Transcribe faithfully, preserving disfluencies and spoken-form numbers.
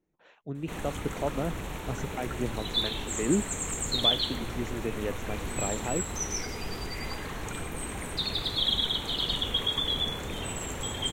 und nicht das bekomme, was ich eigentlich als Mensch will. Zum Beispiel in diesem Sinne jetzt meine Freiheit.